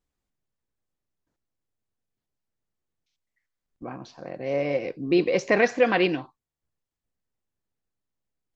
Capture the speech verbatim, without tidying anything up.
Vamos a ver. eh, vive- ¿Es terrestre o marino?